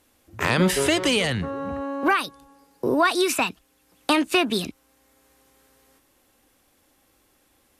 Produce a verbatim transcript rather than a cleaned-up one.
Amphibian. Right. What you said. Amphibian.